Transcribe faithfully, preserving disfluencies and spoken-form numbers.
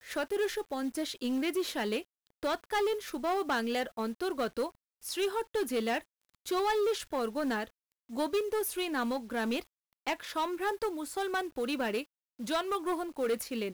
সতেরোশো পঞ্চাশ ইংরেজি সালে তৎকালীন সুবাহ বাংলার অন্তর্গত শ্রীহট্ট জেলার চৌয়াল্লিশ পরগনার গোবিন্দশ্রী নামক গ্রামের এক সম্ভ্রান্ত মুসলমান পরিবারে জন্মগ্রহণ করেছিলেন।